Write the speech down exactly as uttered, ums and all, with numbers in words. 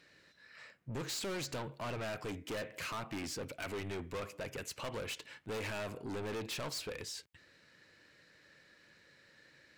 Bookstores don't automatically get copies of every new book that gets published. They have limited shelf space.